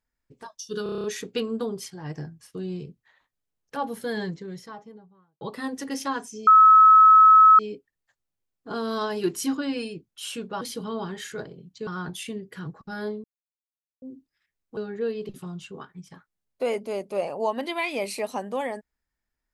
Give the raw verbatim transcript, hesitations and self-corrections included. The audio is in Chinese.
到处都是冰冻起来的，所以大部分就是夏天的话，我看这个夏季，呃，有机会去吧。我喜欢玩水，就啊去坎昆，我有热一点地方去玩一下。对对对，我们这边也是很多人